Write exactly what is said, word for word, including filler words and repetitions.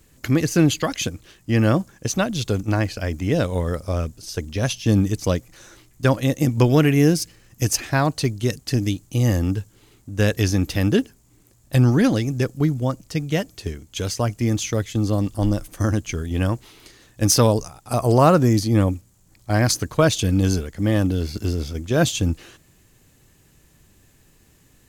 It's an instruction, you know. It's not just a nice idea or a suggestion. It's like, don't. But what it is, it's how to get to the end that is intended, and really that we want to get to. Just like the instructions on on that furniture, you know. And so a, a lot of these, you know, I ask the question: is it a command? Is is it a suggestion?